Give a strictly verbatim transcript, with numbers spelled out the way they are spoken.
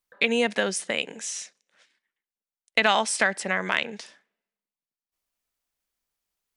any of those things. It all starts in our mind.